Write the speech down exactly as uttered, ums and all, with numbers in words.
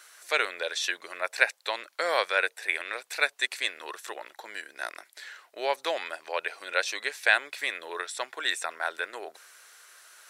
För under tjugohundratretton över trehundratrettio kvinnor från kommunen. Och av dem var det etthundratjugofem kvinnor som polisanmälde någon.